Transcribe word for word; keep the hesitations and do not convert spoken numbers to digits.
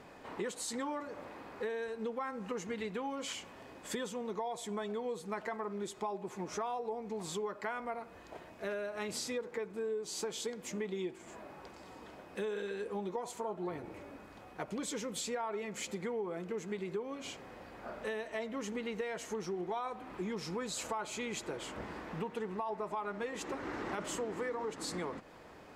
Este senhor, no ano de dois mil e dois, fez um negócio manhoso na Câmara Municipal do Funchal, onde lesou a Câmara em cerca de seiscentos mil euros. Um negócio fraudulento. A Polícia Judiciária investigou em dois mil e dois, em dois mil e dez foi julgado e os juízes fascistas do Tribunal da Vara Mista absolveram este senhor.